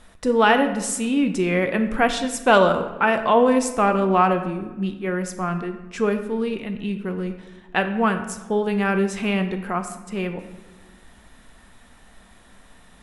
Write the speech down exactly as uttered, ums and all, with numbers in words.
Delighted to see you, dear, and precious fellow. I always thought a lot of you, Mitya responded, joyfully and eagerly, at once holding out his hand across the table.